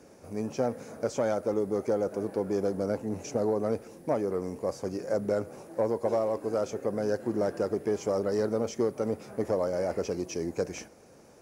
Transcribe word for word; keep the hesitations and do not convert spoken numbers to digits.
Nincsen, ezt saját előből kellett az utóbbi években nekünk is megoldani. Nagy örömünk az, hogy ebben azok a vállalkozások, amelyek úgy látják, hogy Pécsvárra érdemes költeni, még felajánlják a segítségüket is.